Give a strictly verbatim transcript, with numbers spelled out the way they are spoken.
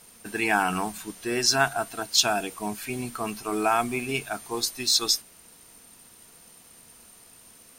Adriano fu tesa a tracciare confini controllabili a costi sostenibili.